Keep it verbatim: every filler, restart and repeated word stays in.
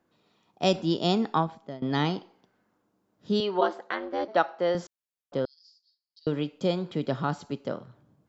At the end of the night, he was under doctor's orders to return to the hospital.